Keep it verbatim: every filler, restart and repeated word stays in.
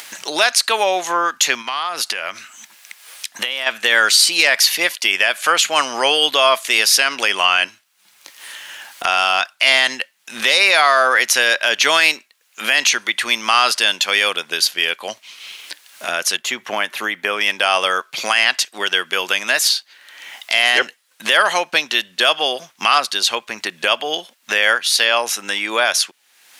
let's go over to Mazda. They have their C X fifty. That first one rolled off the assembly line. Uh, and they are, it's a, a joint venture between Mazda and Toyota, this vehicle. Uh, it's a two point three billion dollar plant where they're building this. And yep. they're hoping to double, Mazda's hoping to double their sales in the U S